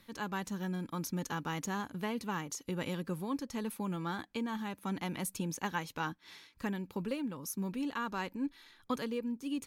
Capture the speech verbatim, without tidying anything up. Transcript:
Mitarbeiterinnen und Mitarbeiter weltweit über ihre gewohnte Telefonnummer innerhalb von M S Teams erreichbar, können problemlos mobil arbeiten und erleben digital